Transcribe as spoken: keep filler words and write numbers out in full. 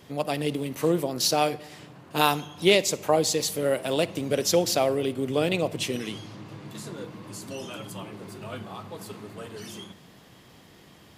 and what they need to improve on. So, um, yeah, it's a process for electing, but it's also a really good learning opportunity. Just in the, the small amount of time you've got to know Mark, what sort of a leader is he?